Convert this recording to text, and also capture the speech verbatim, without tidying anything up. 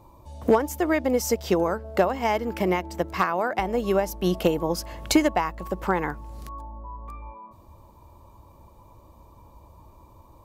Once the ribbon is secure, go ahead and connect the power and the U S B cables to the back of the printer.